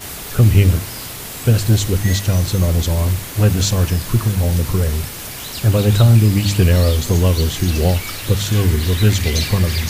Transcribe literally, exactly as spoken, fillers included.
"Come here." Festus, with Miss Johnson on his arm, led the sergeant quickly along the parade, and by the time they reached the Narrows, the lovers, who walked but slowly, were visible in front of them.